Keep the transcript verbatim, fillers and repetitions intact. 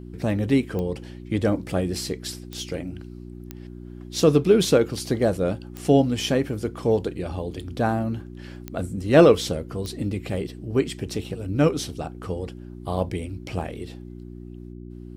Playing a D chord, you don't play the sixth string. So the blue circles together form the shape of the chord that you're holding down, and the yellow circles indicate which particular notes of that chord are being played.